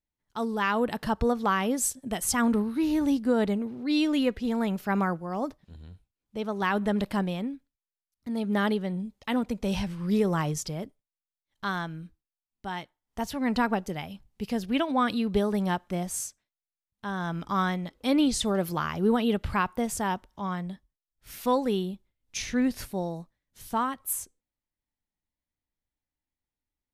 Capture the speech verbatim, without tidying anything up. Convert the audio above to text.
allowed a couple of lies that sound really good and really appealing from our world. Mm-hmm. They've allowed them to come in, and they've not even, I don't think they have realized it. Um, but that's what we're going to talk about today, because we don't want you building up this um, on any sort of lie. We want you to prop this up on fully truthful thoughts,